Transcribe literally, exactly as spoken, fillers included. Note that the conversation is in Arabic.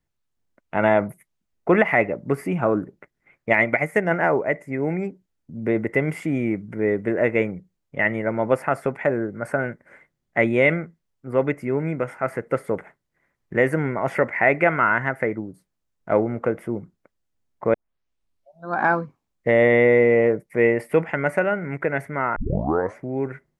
انا في كل حاجه، بصي هقولك، يعني بحس ان انا اوقات يومي ب- بتمشي ب- بالاغاني. يعني لما بصحى الصبح ال- مثلا ايام ظابط يومي بصحى ستة الصبح، لازم اشرب حاجه معاها فيروز او ام كلثوم. حلوة قوي. آه، في الصبح مثلا ممكن اسمع عاشور.